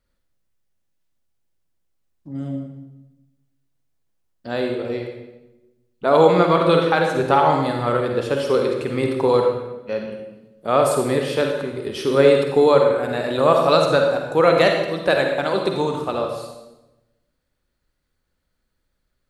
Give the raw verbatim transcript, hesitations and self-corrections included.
مم. ايوه ايوه. لا هم برضو الحارس بتاعهم يا نهار ابيض، ده شال شويه كميه كور يعني. اه سمير شال ك- شويه كور، انا اللي هو خلاص ببقى الكوره جت قلت انا انا قلت جون خلاص.